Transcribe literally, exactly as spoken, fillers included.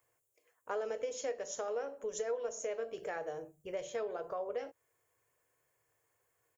A la mateixa cassola poseu la ceba picada i deixeu-la coure